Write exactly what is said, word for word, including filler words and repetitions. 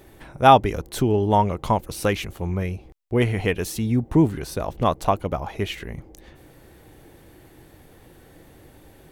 That'll be a too long a conversation for me. We're here to see you prove yourself, not talk about history.